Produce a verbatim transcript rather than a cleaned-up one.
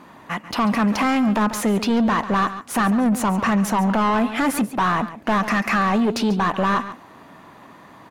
ทองคำแท่งรับซื้อที่บาทละ สามหมื่นสองพันสองร้อยห้าสิบ บาทราคาขายอยู่ที่บาทละ